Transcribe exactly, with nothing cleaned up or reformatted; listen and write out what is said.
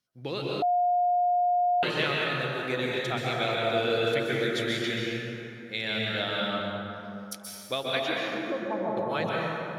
But right now, and then we'll get into talking about the Finger Lakes region and, um, well, actually, the wine.